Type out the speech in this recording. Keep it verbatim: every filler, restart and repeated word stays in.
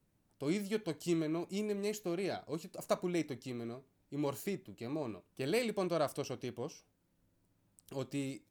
Το ίδιο το κείμενο είναι μια ιστορία, όχι αυτά που λέει το κείμενο, η μορφή του και μόνο. Και λέει λοιπόν τώρα αυτός ο τύπος ότι